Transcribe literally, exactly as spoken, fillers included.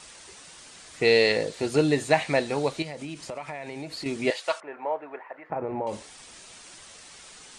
في في ظل الزحمة اللي هو فيها دي بصراحة، يعني نفسي بيشتاق للماضي والحديث عن الماضي.